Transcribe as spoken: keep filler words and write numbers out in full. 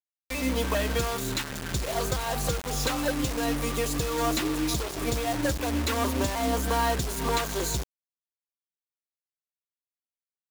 Ты не поймешь, я знаю все душа, ненавидишь ты ложь. Что с ними это как должно, я знаю ты сможешь.